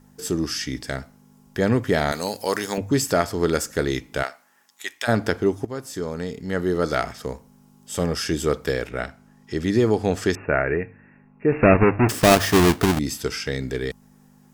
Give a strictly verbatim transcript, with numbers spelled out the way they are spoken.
verso l'uscita. Piano piano ho riconquistato quella scaletta che tanta preoccupazione mi aveva dato. Sono sceso a terra e vi devo confessare che è stato più facile del previsto scendere.